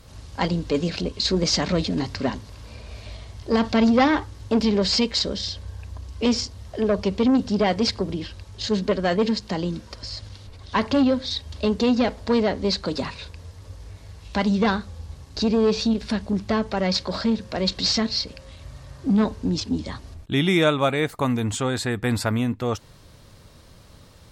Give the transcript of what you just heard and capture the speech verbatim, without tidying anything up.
al impedirle su desarrollo natural. La paridad entre los sexos es lo que permitirá descubrir sus verdaderos talentos, aquellos en que ella pueda descollar. Paridad quiere decir facultad para escoger, para expresarse, no mismidad. Lili Álvarez condensó ese pensamiento